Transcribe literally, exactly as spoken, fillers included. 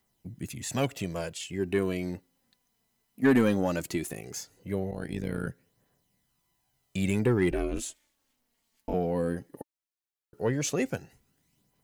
if you smoke too much, you're doing you're doing one of two things. You're either eating Doritos or or you're sleeping.